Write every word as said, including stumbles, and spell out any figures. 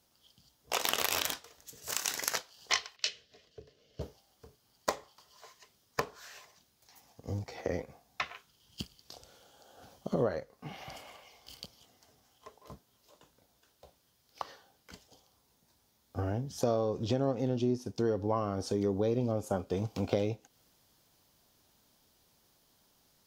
Okay. All right. All right. So general energy is the Three of Wands. So you're waiting on something. Okay.